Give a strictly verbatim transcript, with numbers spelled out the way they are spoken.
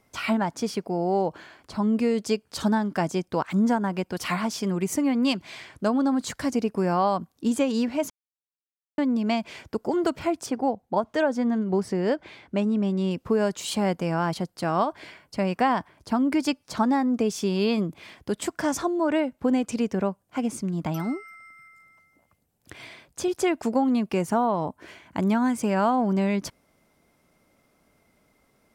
잘 마치시고 정규직 전환까지 또 안전하게 또 잘 하신 우리 승효님 너무너무 축하드리고요. 이제 이 회사 승효님의 또 꿈도 펼치고 멋들어지는 모습 매니 매니 보여주셔야 돼요. 아셨죠? 저희가 정규직 전환 대신 또 축하 선물을 보내드리도록 하겠습니다요. 칠칠구공님께서 안녕하세요. 오늘